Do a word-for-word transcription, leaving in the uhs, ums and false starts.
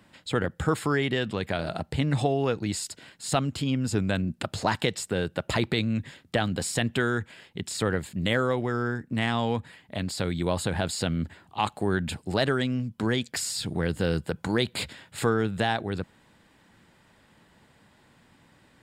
sort of perforated like a, a pinhole, at least some teams. And then the plackets, the the piping down the center, it's sort of narrower now. And so you also have some awkward lettering breaks where the, the break for that, where the